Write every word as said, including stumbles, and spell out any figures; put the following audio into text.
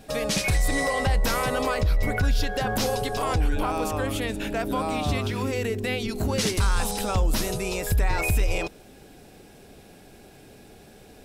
See me roll that dynamite, prickly shit, that porcupine. Pop prescriptions, that funky shit, you hit it, then you quit it. Eyes closed, Indian style, sitting.